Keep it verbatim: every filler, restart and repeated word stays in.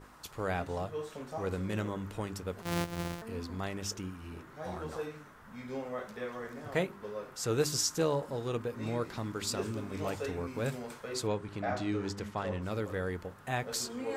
parabola, where the minimum point of the is minus d e r naught. Okay, so this is still a little bit more cumbersome than we'd like to work with. So what we can do is define another variable x